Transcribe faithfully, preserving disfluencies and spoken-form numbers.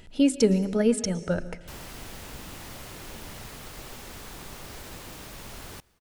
He's doing a Blaisdell book.